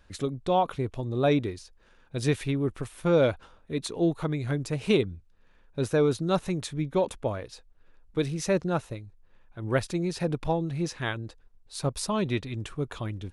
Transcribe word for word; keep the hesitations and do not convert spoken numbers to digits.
looked darkly upon the ladies, as if he would prefer its all coming home to him, as there was nothing to be got by it. But he said nothing, and resting his head upon his hand, subsided into a kind of